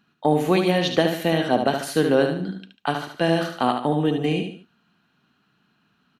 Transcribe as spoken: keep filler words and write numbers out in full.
En voyage d'affaires à Barcelone, Harper a emmené